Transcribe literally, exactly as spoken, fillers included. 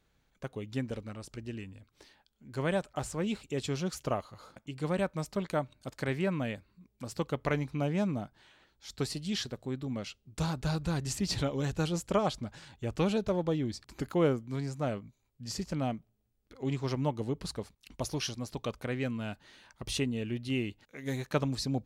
такое гендерное распределение, говорят о своих и о чужих страхах. И говорят настолько откровенно, настолько проникновенно, что сидишь и такой думаешь, да, да, да, действительно, это же страшно, я тоже этого боюсь. Такое, ну не знаю, действительно, у них уже много выпусков, послушаешь настолько откровенное общение людей, к этому всему